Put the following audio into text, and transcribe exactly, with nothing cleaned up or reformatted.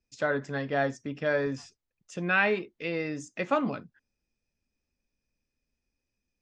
started tonight, guys, because tonight is a fun one.